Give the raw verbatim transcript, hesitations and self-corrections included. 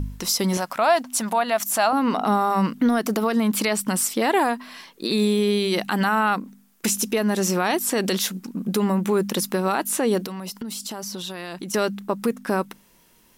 это все не закроет. Тем более в целом, э, ну, это довольно интересная сфера, и она постепенно развивается, и дальше, думаю, будет развиваться. Я думаю, ну, сейчас уже идет попытка